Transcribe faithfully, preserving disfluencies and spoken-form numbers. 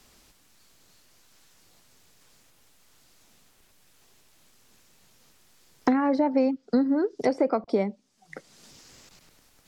Ah, já vi. Uhum, eu sei qual que é.